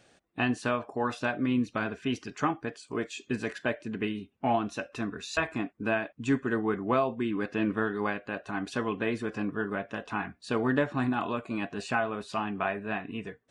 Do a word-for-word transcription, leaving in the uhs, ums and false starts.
And so, of course, that means by the Feast of Trumpets, which is expected to be on September second, that Jupiter would well be within Virgo at that time, several days within Virgo at that time. So we're definitely not looking at the Shiloh sign by then either.